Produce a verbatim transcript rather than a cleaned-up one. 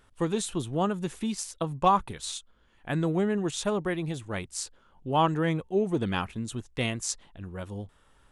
for this was one of the feasts of Bacchus, and the women were celebrating his rites, wandering over the mountains with dance and revel.